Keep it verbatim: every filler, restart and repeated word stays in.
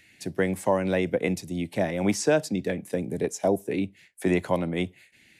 to bring foreign labour into the U K. And we certainly don't think that it's healthy for the economy